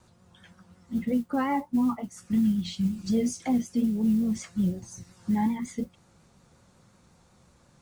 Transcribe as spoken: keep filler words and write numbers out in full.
It required no explanation, just as the universe heals, none as it